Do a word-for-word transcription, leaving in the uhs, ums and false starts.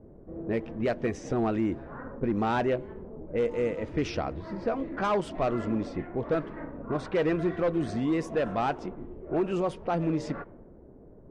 né, de atenção ali primária é, é, é fechados. Isso é um caos para os municípios. Portanto, nós queremos introduzir esse debate onde os hospitais municipais